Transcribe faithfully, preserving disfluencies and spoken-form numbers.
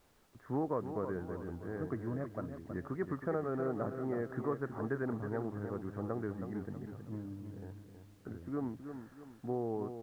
주어가 누가 돼야 되는데. 그러니까 윤핵관. 예, 그게 불편하면은 나중에 그것에 반대되는 방향으로 해가지고 전당대회에서 이기면 됩니다. 음. 예. 지금 뭐